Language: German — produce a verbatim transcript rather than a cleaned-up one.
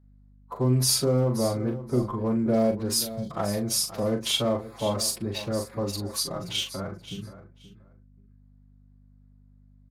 Kunze war Mitbegründer des Vereins Deutscher Forstlicher Versuchsanstalten.